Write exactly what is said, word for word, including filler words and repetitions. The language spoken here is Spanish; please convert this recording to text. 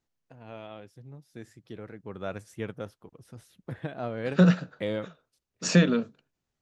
Ah, a veces no sé si quiero recordar ciertas cosas. A ver, eh, Sí, lo-